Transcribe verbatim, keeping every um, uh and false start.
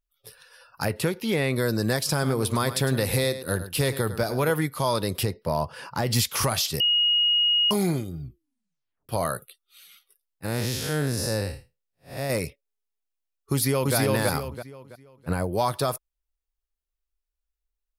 I took the anger, and the next time it was my turn to hit or kick or bat, whatever you call it in kickball, I just crushed it. Boom. Park. And I said, hey, who's the old guy now? And I walked off